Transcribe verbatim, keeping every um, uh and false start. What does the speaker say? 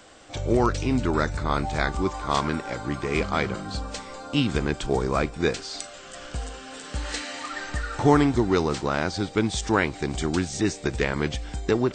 or indirect contact with common everyday items, even a toy like this. Corning Gorilla Glass has been strengthened to resist the damage that would